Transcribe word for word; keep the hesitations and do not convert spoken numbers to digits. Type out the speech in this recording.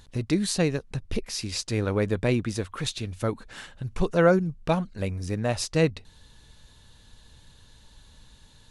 They do say that the pixies steal away the babies of Christian folk and put their own bantlings in their stead.